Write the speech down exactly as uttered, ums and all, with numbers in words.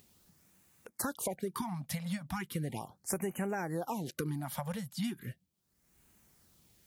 Tack för att ni kom till djurparken idag, så att ni kan lära er allt om mina favoritdjur.